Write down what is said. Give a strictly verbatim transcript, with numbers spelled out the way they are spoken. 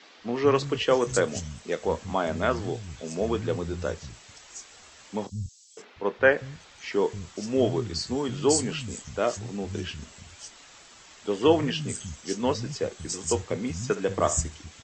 Ми вже розпочали тему, яка має назву «Умови для медитації». Ми говоримо про те, що умови існують зовнішні та внутрішні. До зовнішніх відноситься підготовка місця для практики.